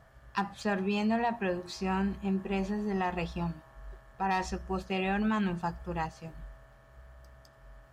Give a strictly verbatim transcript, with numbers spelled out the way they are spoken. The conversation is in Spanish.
absorbiendo la producción empresas de la región, para su posterior manufacturación.